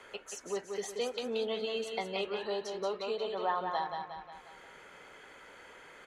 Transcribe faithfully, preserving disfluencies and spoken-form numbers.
with distinct communities and neighborhoods located around them.